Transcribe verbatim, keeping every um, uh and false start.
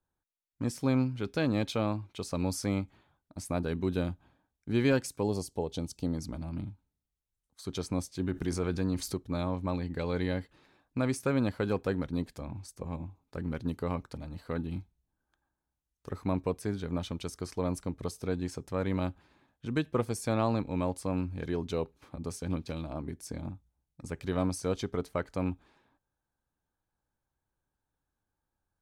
Myslím, že to je niečo, čo sa musí a snáď aj bude vyvíjať spolu so spoločenskými zmenami. V súčasnosti by pri zavedení vstupného v malých galériách na vystavenie chodil takmer nikto, z toho takmer nikoho, kto na ne chodí. Trochu mám pocit, že v našom československom prostredí sa tvárime, že byť profesionálnym umelcom je real job a dosiahnuteľná ambícia. Zakrývame si oči pred faktom,